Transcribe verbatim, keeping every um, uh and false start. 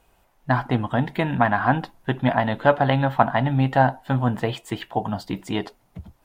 Nach dem Röntgen meiner Hand wird mir eine Körperlänge von einem Meter fünfundsechzig prognostiziert.